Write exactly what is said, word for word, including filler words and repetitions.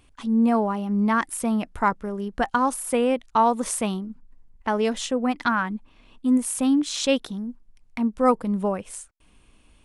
I know I am not saying it properly, but I'll say it all the same, Alyosha went on in the same shaking and broken voice.